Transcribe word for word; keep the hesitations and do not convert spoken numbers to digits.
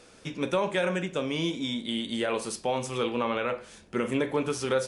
Y me tengo que dar mérito a mí y, y, y a los sponsors de alguna manera, pero en fin de cuentas es gracias